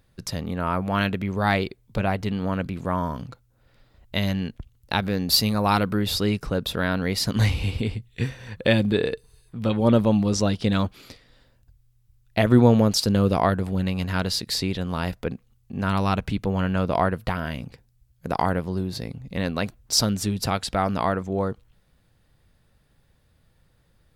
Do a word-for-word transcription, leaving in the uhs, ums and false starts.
You know, I wanted to be right, but I didn't want to be wrong. And I've been seeing a lot of Bruce Lee clips around recently. and but one of them was like, you know, everyone wants to know the art of winning and how to succeed in life, but not a lot of people want to know the art of dying or the art of losing. And it, like Sun Tzu talks about in The Art of War,